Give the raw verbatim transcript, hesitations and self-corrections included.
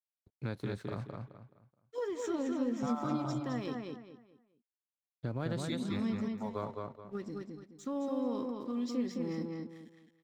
のやつですか？そうですそうですそうです。そこに行きたい。山田シールですね。ここが。覚えてる。そう、楽しいですね。